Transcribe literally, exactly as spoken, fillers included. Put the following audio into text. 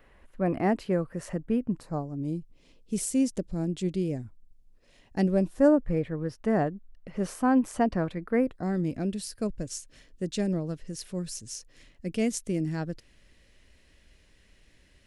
When Antiochus had beaten Ptolemy, he seized upon Judea. And when Philopator was dead, his son sent out a great army under Scopas, the general of his forces, against the inhabitants.